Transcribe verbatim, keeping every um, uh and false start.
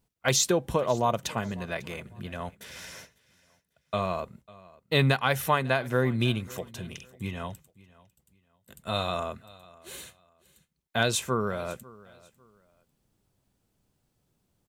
I still put a lot of time into that game, you know. Um, and I find that very meaningful to me, you know. Uh, as for uh,